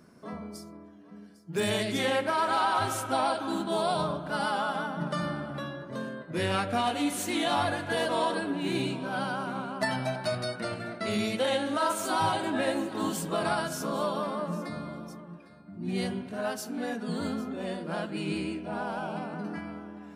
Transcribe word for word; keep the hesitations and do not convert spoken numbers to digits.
de llegar hasta tu boca, de acariciarte dormida y de enlazarme en tus brazos mientras me dure la vida.